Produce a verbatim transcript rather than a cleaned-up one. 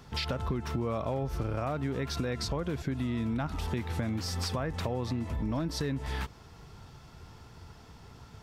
Stadtkultur auf Radio X-Lax, heute für die Nachtfrequenz zweitausendneunzehn.